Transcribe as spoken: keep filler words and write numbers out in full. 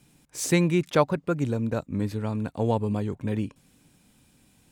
ꯁꯤꯡꯒꯤ ꯆꯥꯎꯈꯠꯄꯒꯤ ꯂꯝꯗ ꯃꯤꯖꯣꯔꯥꯝꯅ ꯑꯋꯥꯕ ꯃꯥꯌꯣꯛꯅꯔꯤ꯫